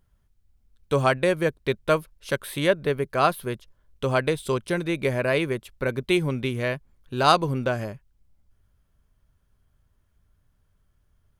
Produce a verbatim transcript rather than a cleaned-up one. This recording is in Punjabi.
ਤੁਹਾਡੇ ਵਿਅਕਤਿਤਵ ਸ਼ਖਸੀਅਤ ਦੇ ਵਿਕਾਸ ਵਿੱਚ ਤੁਹਾਡੇ ਸੋਚਣ ਦੀ ਗਹਿਰਾਈ ਵਿੱਚ ਪ੍ਰਗਤੀ ਹੁੰਦੀ ਹੈ, ਲਾਭ ਹੁੰਦਾ ਹੈ।